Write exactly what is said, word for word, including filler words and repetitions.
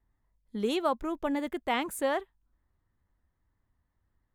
Leave approve பண்ணதுக்கு thanks sir.